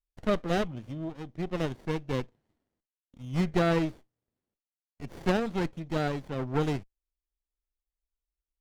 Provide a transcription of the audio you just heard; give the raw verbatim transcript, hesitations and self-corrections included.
Purple Albums, you uh, people have said that you guys, it sounds like you guys are really